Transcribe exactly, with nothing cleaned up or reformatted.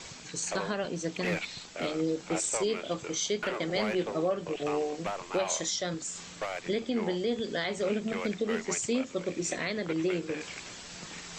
في الصحراء إذا كان يعني في الصيف أو في الشتاء كمان بيبقى برضه وحشة الشمس. لكن بالليل عايزة أقولك ممكن تبقي في الصيف وتبقي سقعانة بالليل.